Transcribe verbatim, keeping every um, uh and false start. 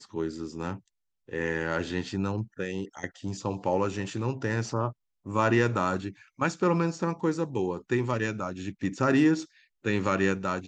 coisas, né? É, a gente não tem, aqui em São Paulo, a gente não tem essa variedade, mas pelo menos tem uma coisa boa: tem variedade de pizzarias, tem variedade